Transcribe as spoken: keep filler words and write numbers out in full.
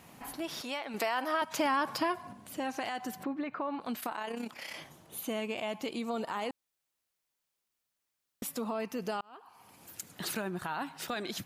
Herzlich hier im Bernhard-Theater, sehr verehrtes Publikum und vor allem sehr geehrte Yvonne Eisler. Bist du heute da? Ich freue mich auch. Ich freue mich.